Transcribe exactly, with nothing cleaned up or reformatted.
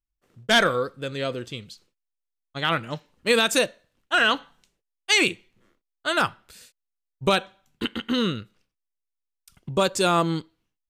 better than the other teams. Like, I don't know. Maybe that's it. I don't know. Maybe. I don't know. But, but, um,